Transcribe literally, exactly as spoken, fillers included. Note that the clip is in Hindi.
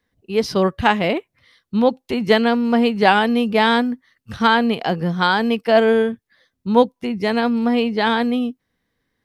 ये सोरठा है। मुक्ति जन्म महि जानी ज्ञान, खानि अघहानि कर। मुक्ति जन्म महि जानी